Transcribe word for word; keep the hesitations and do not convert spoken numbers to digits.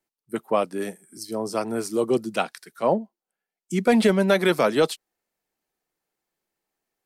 wykłady związane z logodydaktyką i będziemy nagrywali od